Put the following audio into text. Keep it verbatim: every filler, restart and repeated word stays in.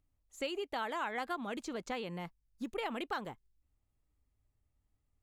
செய்தித்தாள அழகா மடிச்சு வச்சா என்ன? இப்படியா மடிப்பாங்க?